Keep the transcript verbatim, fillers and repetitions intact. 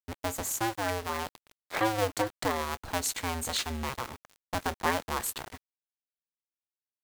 is a silvery white, highly ductile post-transition metal with a bright luster.